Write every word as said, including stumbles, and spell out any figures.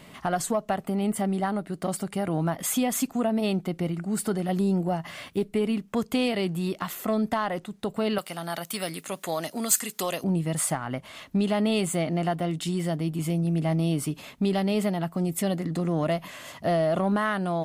alla sua appartenenza a Milano piuttosto che a Roma, sia sicuramente per il gusto della lingua e per il potere di affrontare tutto quello che la narrativa gli propone, uno scrittore universale, milanese nella Dalgisa dei disegni milanesi, milanese nella cognizione del dolore, eh, romano